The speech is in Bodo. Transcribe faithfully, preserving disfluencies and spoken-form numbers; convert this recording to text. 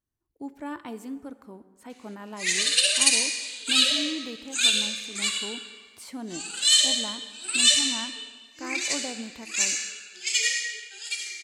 उफ्रा आइजेंफोरखौ सायख'ना लायो आरो नोंथांनि दैथायहरनाय सुबुंखौ थिसनो, अब्ला नोंथाङा कार्ड अर्डारनि थाखाय